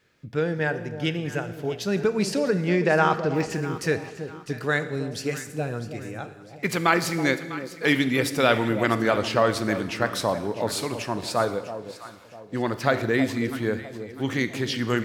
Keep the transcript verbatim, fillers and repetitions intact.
boom out of the Guineas, unfortunately. But we sort of knew that after listening to, to Grant Williams yesterday on Giddy Up. It's amazing that even yesterday when we went on the other shows and even trackside, I was sort of trying to say that you want to take it easy if you're looking at Keshy Boom